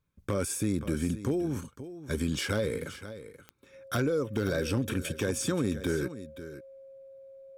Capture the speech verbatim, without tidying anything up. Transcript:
Passer de ville pauvre à ville chère. À l'heure de la gentrification et de